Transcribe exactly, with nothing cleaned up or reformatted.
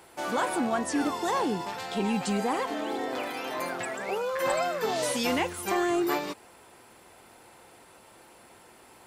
Blossom wants you to play. Can you do that? See you next time.